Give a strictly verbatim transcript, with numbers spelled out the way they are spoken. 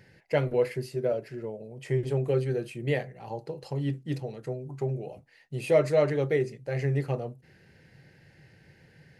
战国时期的这种群雄割据的局面，然后都统一一统的中中国。你需要知道这个背景，但是你可能